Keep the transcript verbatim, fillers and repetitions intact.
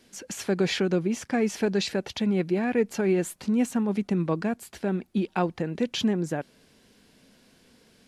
swego środowiska i swe doświadczenie wiary, co jest niesamowitym bogactwem i autentycznym za